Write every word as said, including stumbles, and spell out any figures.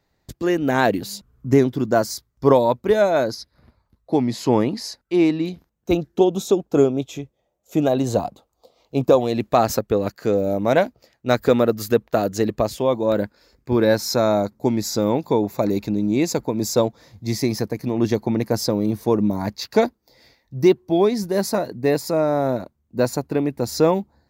plenários dentro das próprias comissões, ele tem todo o seu trâmite finalizado. Então ele passa pela Câmara, na Câmara dos Deputados ele passou agora por essa comissão, que eu falei aqui no início, a Comissão de Ciência, Tecnologia, Comunicação e Informática. Depois dessa, dessa, dessa tramitação,